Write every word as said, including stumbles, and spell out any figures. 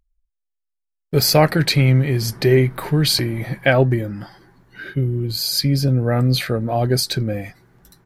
The soccer team is De Courcey Albion, whose season runs from August to May.